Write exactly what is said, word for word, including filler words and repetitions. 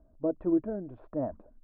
But to return to Stanton.